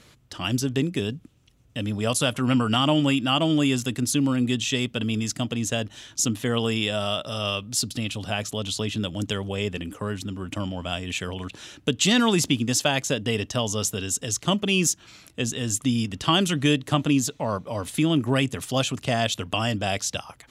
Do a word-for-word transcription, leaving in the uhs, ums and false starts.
times have been good. I mean, we also have to remember not only not only is the consumer in good shape, but I mean, these companies had some fairly uh, uh, substantial tax legislation that went their way that encouraged them to return more value to shareholders. But generally speaking, this FactSet data tells us that as, as companies, as, as the, the times are good, companies are, are feeling great, they're flush with cash, they're buying back stock.